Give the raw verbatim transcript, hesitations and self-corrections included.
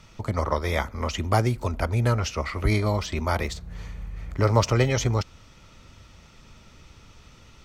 Lo que nos rodea nos invade y contamina nuestros ríos y mares. Los mostoleños y